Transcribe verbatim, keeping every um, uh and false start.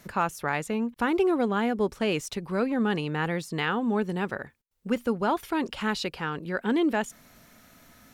costs rising, finding a reliable place to grow your money matters now more than ever. With the Wealthfront Cash Account, your uninvested